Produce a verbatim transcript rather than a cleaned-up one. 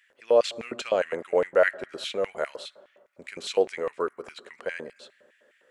He lost no time in going back to the snow house and consulting over it with his companions.